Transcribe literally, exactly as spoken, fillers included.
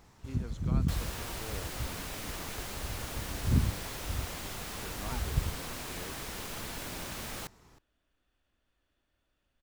He has got such a role